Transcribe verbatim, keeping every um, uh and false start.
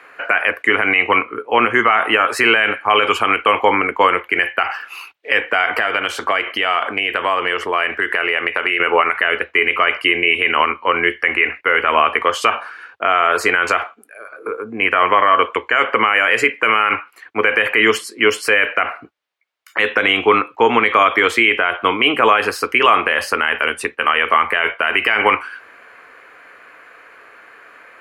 Että, että kyllähän niin kuin on hyvä, ja silleen hallitushan nyt on kommunikoinutkin, että, että käytännössä kaikkia niitä valmiuslain pykäliä, mitä viime vuonna käytettiin, niin kaikkiin niihin on, on nyttenkin pöytälaatikossa. Ää, sinänsä niitä on varauduttu käyttämään ja esittämään, mutta et ehkä just, just se, että että niin kuin kommunikaatio siitä, että no minkälaisessa tilanteessa näitä nyt sitten aiotaan käyttää, että ikään kuin